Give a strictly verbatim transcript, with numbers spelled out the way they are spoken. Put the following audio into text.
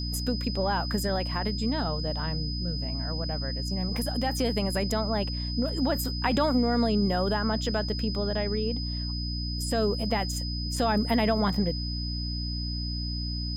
spook people out because they're like, how did you know that I'm moving or whatever it is? You know what I mean? Because that's the other thing is I don't like what's I don't normally know that much about the people that I read. So that's so I'm and I don't want them to